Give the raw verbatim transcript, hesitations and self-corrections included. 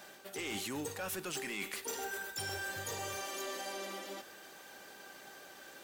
έι γιου κάθετος Greek.